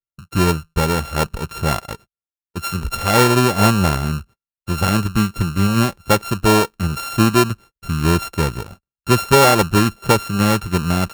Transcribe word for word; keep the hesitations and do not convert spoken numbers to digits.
give BetterHelp a try. It's entirely online, designed to be convenient, flexible, and suited to your schedule. Just fill out a brief questionnaire to get matched